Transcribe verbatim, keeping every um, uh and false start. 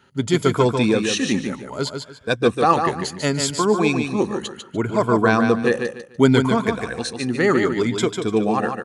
The difficulty of shitting them was that the falcons and spur-winged plovers would hover round the pit, when the crocodiles invariably took to the water.